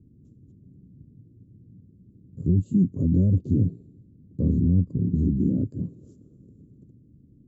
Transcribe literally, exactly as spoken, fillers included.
Руси подарки по знаку зодиака.